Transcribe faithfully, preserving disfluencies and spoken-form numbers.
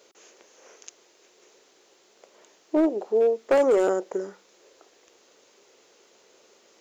угу понятно